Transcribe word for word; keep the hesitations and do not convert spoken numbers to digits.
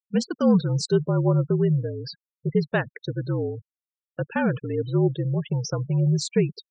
Mister Thornton stood by one of the windows, with his back to the door, apparently absorbed in watching something in the street.